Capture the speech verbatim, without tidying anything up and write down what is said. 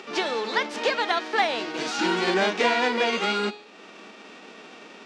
Do let's give it a fling. It's union again, maybe.